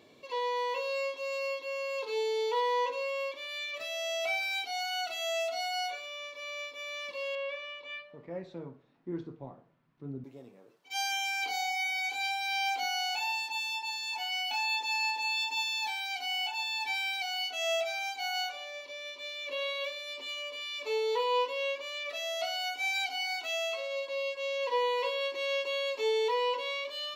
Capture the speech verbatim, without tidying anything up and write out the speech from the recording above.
Okay, so here's the part from the beginning of it.